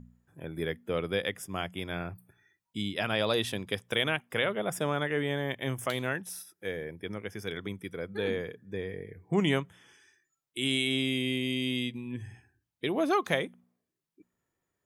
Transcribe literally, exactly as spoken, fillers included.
el director de Ex Machina y Annihilation, que estrena creo que la semana que viene en Fine Arts. Eh, entiendo que sí sería el veintitrés de, de junio. Y it was okay.